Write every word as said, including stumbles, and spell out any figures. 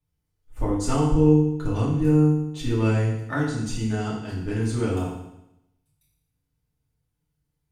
For example, Colombia, Chile, Argentina, and Venezuela.